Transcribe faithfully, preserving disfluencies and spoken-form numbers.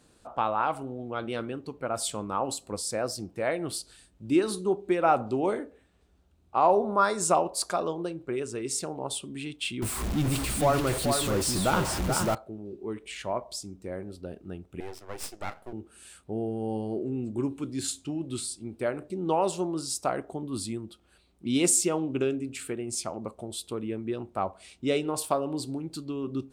a palavra, um alinhamento operacional, os processos internos, desde o operador ao mais alto escalão da empresa. Esse é o nosso objetivo. E de que forma, de que, que isso vai se dar? Vai se dar com workshops internos da, na empresa, vai se dar com o, um grupo de estudos interno que nós vamos estar conduzindo. E esse é um grande diferencial da consultoria ambiental. E aí nós falamos muito do, do